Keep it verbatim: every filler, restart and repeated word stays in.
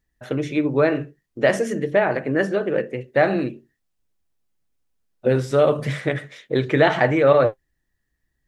تخلوش يجيب اجوان، ده اساس الدفاع. لكن الناس دلوقتي بقت تهتم. بالظبط. الكلاحة دي اه